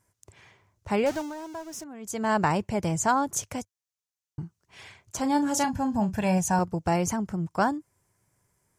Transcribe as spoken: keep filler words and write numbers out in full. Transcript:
반려동물 함바구스 물지마 마이패드에서 치카, 천연 화장품 봉프레에서 모바일 상품권,